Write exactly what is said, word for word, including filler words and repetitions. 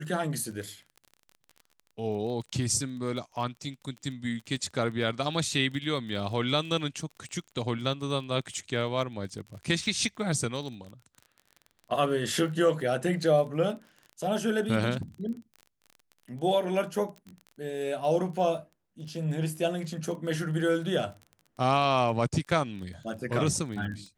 ülke hangisidir? Oo kesin böyle antin kuntin bir ülke çıkar bir yerde ama şey biliyorum ya, Hollanda'nın çok küçük de Hollanda'dan daha küçük yer var mı acaba? Keşke şık versen oğlum bana. Abi şık yok ya, tek cevaplı. Sana şöyle bir Hı ipucu hı. vereyim. Bu aralar çok e, Avrupa için, Hristiyanlık için çok meşhur biri öldü ya. Aa, Vatikan mı ya? Vatikan. Orası Aynen. mıymış?